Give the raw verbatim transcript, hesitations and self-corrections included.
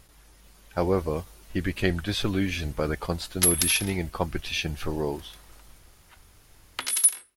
However, he became disillusioned by the constant auditioning and competition for roles.